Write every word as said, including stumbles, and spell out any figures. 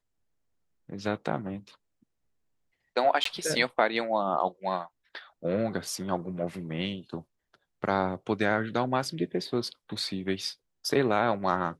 Exatamente. Então, acho que sim, É, eu faria uma, alguma ONG, assim, algum movimento para poder ajudar o máximo de pessoas possíveis. Sei lá, uma